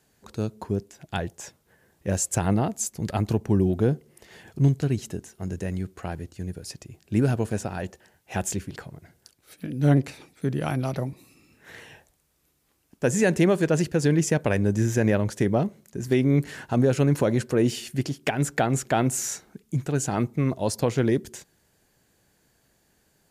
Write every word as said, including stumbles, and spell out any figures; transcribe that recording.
Doktor Kurt Alt. Er ist Zahnarzt und Anthropologe und unterrichtet an der Danube Private University. Lieber Herr Professor Alt, herzlich willkommen. Vielen Dank für die Einladung. Das ist ja ein Thema, für das ich persönlich sehr brenne, dieses Ernährungsthema. Deswegen haben wir ja schon im Vorgespräch wirklich ganz, ganz, ganz interessanten Austausch erlebt.